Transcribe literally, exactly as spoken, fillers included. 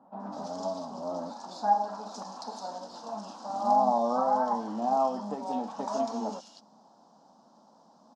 Alright, now we're taking the chicken from the